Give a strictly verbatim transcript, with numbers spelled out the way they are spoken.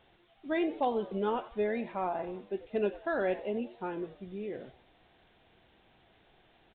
Rainfall is not very high, but can occur at any time of the year.